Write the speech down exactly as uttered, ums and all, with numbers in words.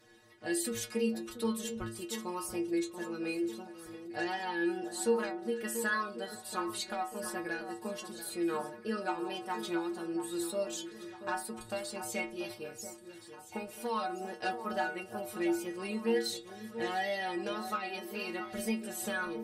subscrito por todos os partidos com assento neste Parlamento, sobre a aplicação da redução fiscal consagrada constitucional ilegalmente à região autónoma dos Açores à sobretaxa em sete I R S. Conforme acordado em conferência de líderes, não vai haver apresentação